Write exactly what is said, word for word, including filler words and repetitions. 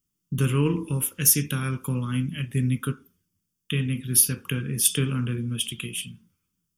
The role of acetylcholine at the nicotinic receptor is still under investigation.